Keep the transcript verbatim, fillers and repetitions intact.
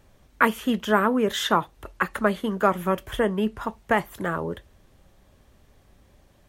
Aeth hi draw i'r siop ac mae hi'n gorfod prynu popeth nawr.